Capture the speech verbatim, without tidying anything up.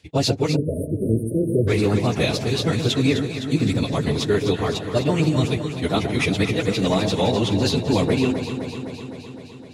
By supporting radio and podcast for this current fiscal year, you can become a partner with Spirit-Filled Hearts by donating monthly. Your contributions make a difference in the lives of all those who listen to our radio.